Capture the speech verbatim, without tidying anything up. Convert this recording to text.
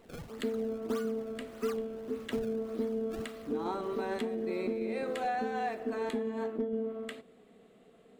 नाम देव का